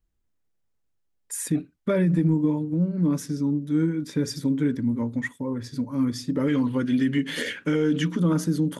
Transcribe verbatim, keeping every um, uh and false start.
C'est pas les Démogorgons dans la saison deux. C'est la saison deux les Démogorgons, je crois. Ouais, saison un aussi. Bah oui, on le voit dès le début. Euh, du coup, dans la saison